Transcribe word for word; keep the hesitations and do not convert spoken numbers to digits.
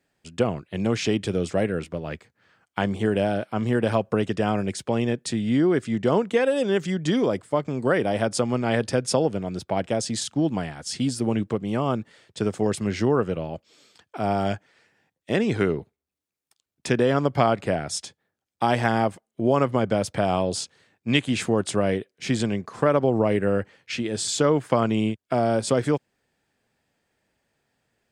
don't. And no shade to those writers, but like, I'm here to I'm here to help break it down and explain it to you if you don't get it, and if you do, like, fucking great. I had someone, I had Ted Sullivan on this podcast. He schooled my ass. He's the one who put me on to the force majeure of it all. Uh, anywho, today on the podcast, I have one of my best pals, Nikki Schwartzwright. She's an incredible writer. She is so funny. Uh, so I feel